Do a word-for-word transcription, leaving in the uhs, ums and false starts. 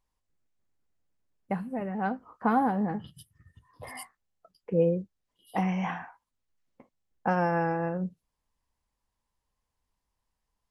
Chấm ra là hả? Khó hơn hả? Ok. À, à,